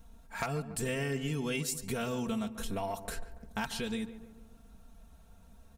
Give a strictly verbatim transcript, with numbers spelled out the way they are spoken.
How dare you waste gold on a clock? Actually,